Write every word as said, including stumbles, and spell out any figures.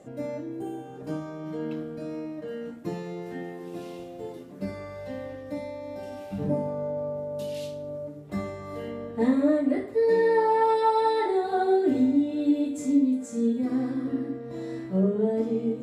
あなたの一日が終わる